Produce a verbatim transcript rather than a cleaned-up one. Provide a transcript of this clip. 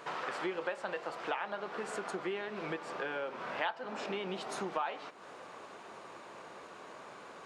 Es wäre besser, eine etwas planere Piste zu wählen, mit äh, härterem Schnee, nicht zu weich.